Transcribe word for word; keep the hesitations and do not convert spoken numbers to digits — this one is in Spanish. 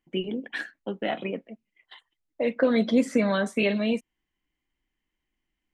O sea, ríete. Es comiquísimo, sí, él me dice